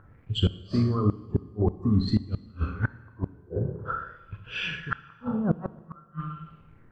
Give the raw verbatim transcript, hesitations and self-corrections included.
是因为我我自己是一个很爱哭的。你有在哭吗？